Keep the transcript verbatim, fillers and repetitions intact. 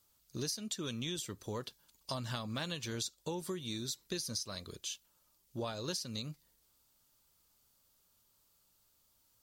Listen to a news report on how managers overuse business language. While listening,